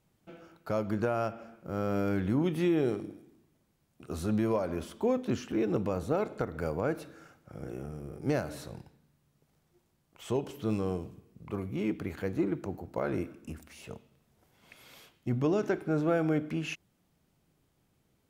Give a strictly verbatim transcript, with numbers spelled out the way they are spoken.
когда э, люди забивали скот и шли на базар торговать э, мясом. Собственно, другие приходили, покупали и все. И была так называемая пища.